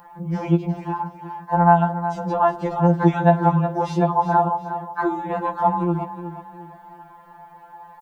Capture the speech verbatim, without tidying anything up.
유익입니다. 그러나 진정한 기도는 그 연약함을 무시하거나 그 연약함을